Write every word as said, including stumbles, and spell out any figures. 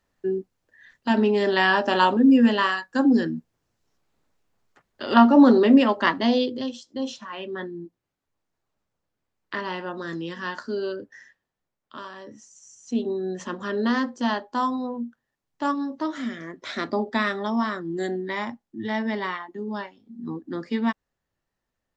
เรามีเงินแล้วแต่เราไม่มีเวลาก็เหมือนเราก็เหมือนไม่มีโอกาสได้ได้ได้ใช้มันอะไรประมาณนี้ค่ะคืออ่าสิ่งสำคัญน่าจะต้องต้องต้องหาหาตรงกลางระหว่างเงินและและเวลาด้วยหนูหนูคิดว่า